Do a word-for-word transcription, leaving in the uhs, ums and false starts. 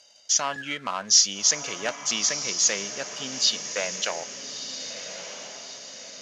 生於晚市星期一至星期四一天前訂座。